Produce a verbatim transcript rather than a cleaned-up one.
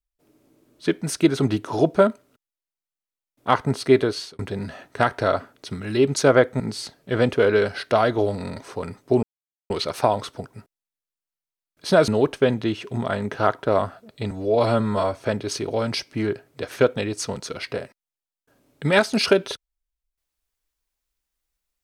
Siebtens geht es um die Gruppe. Achtens geht es um den Charakter zum Leben zu erwecken, eventuelle Steigerungen von Bonus-Erfahrungspunkten. Es sind also notwendig, um einen Charakter in Warhammer Fantasy Rollenspiel der vierten Edition zu erstellen. Im ersten Schritt